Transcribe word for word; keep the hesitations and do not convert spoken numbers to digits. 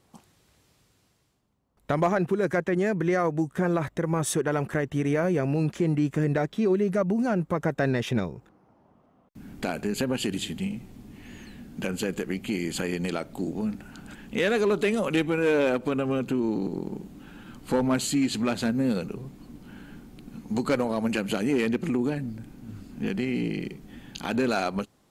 Tambahan pula katanya beliau bukanlah termasuk dalam kriteria yang mungkin dikehendaki oleh Gabungan Pakatan Nasional. Tak ada, saya masih di sini. Dan saya tak fikir saya ni laku pun. Yalah, kalau tengok daripada apa nama tu formasi sebelah sana tu, bukan orang macam saya yang dia perlukan. Jadi adalah